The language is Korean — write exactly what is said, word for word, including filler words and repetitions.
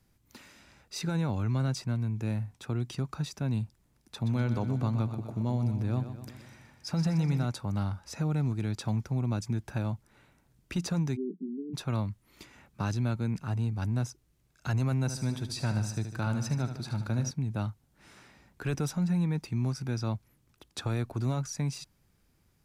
시간이 얼마나 지났는데 저를 기억하시다니 정말, 정말 너무 반갑고 고마웠는데요. 선생님이나 저나 세월의 무게를 정통으로 맞은 듯하여 피천득처럼 마지막은 아니 만났 아니 만났으면 좋지 않았을까 하는 생각도 잠깐 했습니다. 그래도 선생님의 뒷모습에서 저의 고등학생 시,